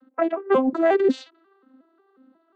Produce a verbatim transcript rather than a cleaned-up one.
I don't know, Gladys.